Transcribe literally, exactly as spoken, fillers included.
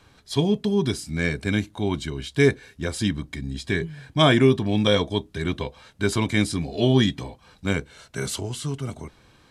相当ですね手抜き工事をして安い物件にして、うん、まあいろいろと問題が起こっていると。でその件数も多いと、ね、でそうするとねこれ